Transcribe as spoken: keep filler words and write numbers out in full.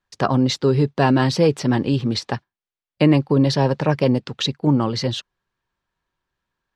Sitä onnistui hyppäämään seitsemän ihmistä, ennen kuin ne saivat rakennetuksi kunnollisen